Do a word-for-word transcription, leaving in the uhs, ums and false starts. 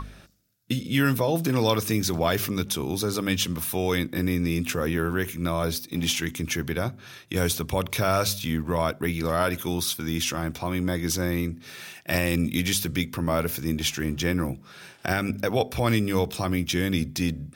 You're involved in a lot of things away from the tools. As I mentioned before in, and in the intro, you're a recognised industry contributor. You host a podcast, you write regular articles for the Australian Plumbing Magazine, and you're just a big promoter for the industry in general. Um, at what point in your plumbing journey did